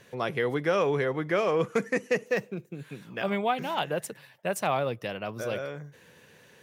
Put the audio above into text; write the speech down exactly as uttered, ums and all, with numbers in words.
I'm like, here we go, here we go. No. I mean, why not? That's that's how I looked at it. I was uh, like,